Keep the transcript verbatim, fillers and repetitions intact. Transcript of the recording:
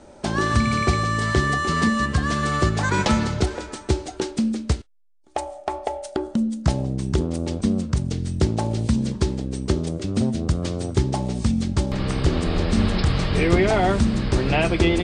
Here we are. We're navigating